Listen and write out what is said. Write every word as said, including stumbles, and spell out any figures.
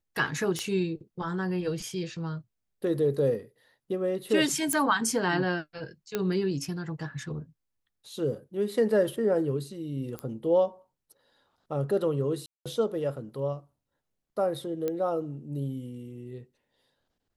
感受去玩那个游戏，是吗？对对对，因为确实。就是现在玩起来了，就没有以前那种感受了。是因为现在虽然游戏很多啊，各种游戏设备也很多，但是能让你